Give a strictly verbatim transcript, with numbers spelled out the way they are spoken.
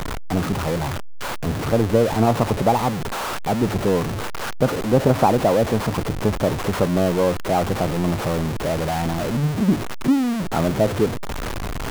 انا نسيت احولها. انت متخيل ازاي انا اصلا كنت بلعب قبل الفطار، جت بس عليك اوقات لسه كنت بتفطر وبتشرب ميه جوه وبتاع وتتعب منها ثواني وبتاع. يا جدعان عملتها كتير.